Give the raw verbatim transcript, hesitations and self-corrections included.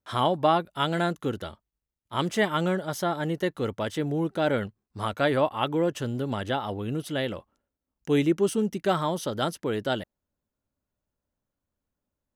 हांव बाग आंगणांत करतां. आमचें आंगण आसा आनी तें करपाचें मूळ कारण, म्हाका ह्यो आगळो छंद म्हाज्या आवयनुच लायलो. पयलीं पसून तिका हांव सदांच पळयतालें.